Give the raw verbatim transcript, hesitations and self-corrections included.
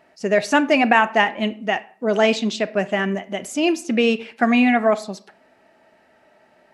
So there's something about that in that relationship with them that, that seems to be from a universal